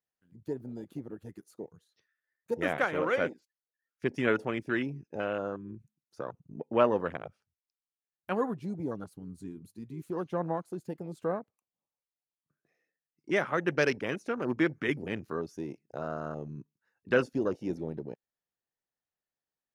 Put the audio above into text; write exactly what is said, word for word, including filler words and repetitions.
given the keep it or kick it scores. Get yeah, this guy so a raise. fifteen out of twenty-three. Um, so well over half. And where would you be on this one, Zoobs? Do, do you feel like John Moxley's taking the strap? Yeah, hard to bet against him. It would be a big win for O C. Um, it does feel like he is going to win.